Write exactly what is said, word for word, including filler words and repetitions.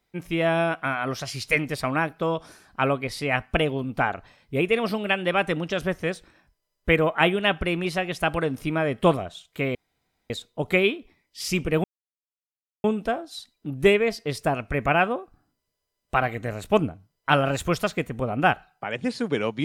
a los asistentes a un acto, a lo que sea, preguntar. Y ahí tenemos un gran debate muchas veces, pero hay una premisa que está por encima de todas, que es, ok, si preguntas, debes estar preparado para que te respondan a las respuestas que te puedan dar. Parece súper obvio,